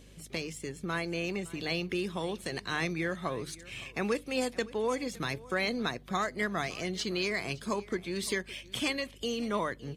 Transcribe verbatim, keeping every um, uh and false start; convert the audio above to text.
Spaces. My name is Elaine B. Holtz, and I'm your host. And with me at the board is my friend, my partner, my engineer, and co-producer, Kenneth E. Norton.